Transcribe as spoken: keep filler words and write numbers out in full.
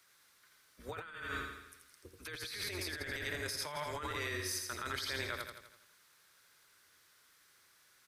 what I'm, there's two things you're going to get in this talk. One is an understanding of